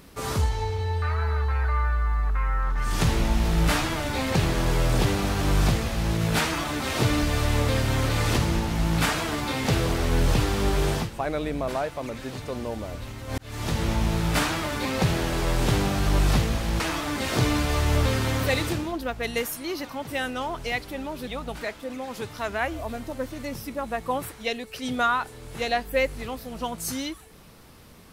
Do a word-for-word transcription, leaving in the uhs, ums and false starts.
Finally in my life, I'm a digital nomad. Salut tout le monde, je m'appelle Leslie, j'ai trente et un ans et actuellement je donc actuellement je travaille. En même temps, on peut faire des super vacances. Il y a le climat, il y a la fête, les gens sont gentils.